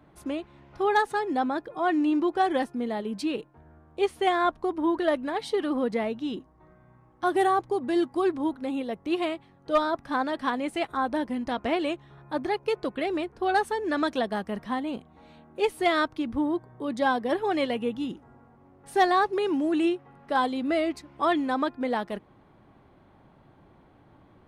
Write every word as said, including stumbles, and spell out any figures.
इसमें थोड़ा सा नमक और नींबू का रस मिला लीजिए। इससे आपको भूख लगना शुरू हो जाएगी। अगर आपको बिल्कुल भूख नहीं लगती है तो आप खाना खाने से आधा घंटा पहले अदरक के टुकड़े में थोड़ा सा नमक लगाकर खा लें। इससे आपकी भूख उजागर होने लगेगी। सलाद में मूली, काली मिर्च और नमक मिलाकर